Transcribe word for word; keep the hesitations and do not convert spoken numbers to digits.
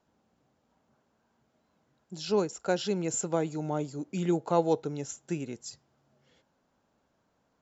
джой скажи мне свою мою или у кого ты мне стырить